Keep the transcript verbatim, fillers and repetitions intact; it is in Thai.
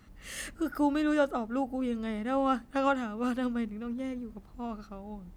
คือกูไม่รู้จะตอบลูกกูยังไงถ้าว่าถ้าเขาถามว่าทำไมถึงต้องแยกอยู่กับพ่อเขา